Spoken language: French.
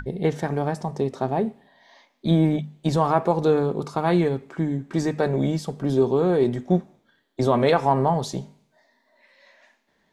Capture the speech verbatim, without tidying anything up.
et, et faire le reste en télétravail, ils, ils ont un rapport de- au travail euh, plus, plus épanoui, ils sont plus heureux et du coup, ils ont un meilleur rendement aussi.